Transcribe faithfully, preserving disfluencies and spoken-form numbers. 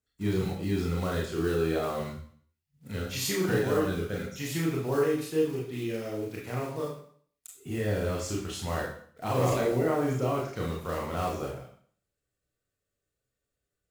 using using the money to really, um, you know, did you see what create their own independence. Did you see what the Bored Apes did with the uh, with the kennel club? Yeah, that was super smart. I was like, where are these dogs coming from? And I was like,